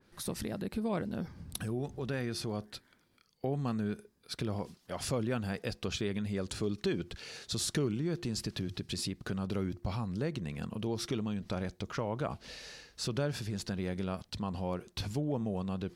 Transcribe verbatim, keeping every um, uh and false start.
Så Fredrik, hur var det nu? Jo, och det är ju så att om man nu skulle ha, ja, följa den här ettårsregeln helt fullt ut, så skulle ju ett institut i princip kunna dra ut på handläggningen, och då skulle man ju inte ha rätt att klaga. Så därför finns det en regel att man har två månader